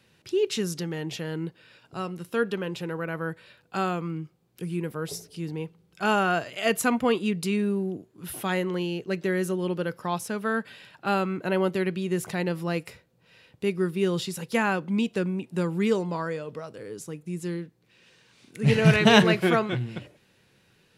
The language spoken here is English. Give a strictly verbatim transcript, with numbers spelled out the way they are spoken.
Peach's dimension, um, the third dimension or whatever, um, or universe, excuse me. Uh, at some point you do finally, like there is a little bit of crossover. Um, and I want there to be this kind of like big reveal. She's like, yeah, meet the, the real Mario brothers. Like these are, you know what I mean? Like from,